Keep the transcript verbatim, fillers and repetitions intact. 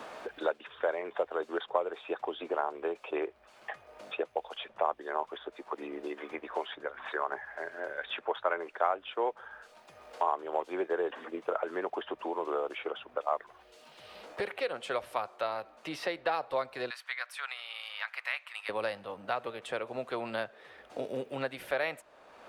la differenza tra le due squadre sia così grande che sia poco accettabile, no? Questo tipo di, di, di considerazione. Eh, ci può stare nel calcio, ma a mio modo di vedere almeno questo turno doveva riuscire a superarlo. Perché non ce l'ha fatta? Ti sei dato anche delle spiegazioni anche tecniche, volendo, dato che c'era comunque un, un, una differenza?